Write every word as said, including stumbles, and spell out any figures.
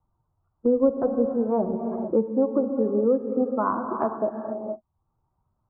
We would appreciate if you contribute feedback at the